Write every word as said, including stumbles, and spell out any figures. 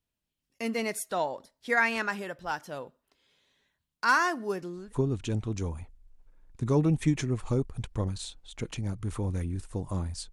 and then it stalled. Here I am, I hit a plateau. I would... L- Full of gentle joy, the golden future of hope and promise stretching out before their youthful eyes.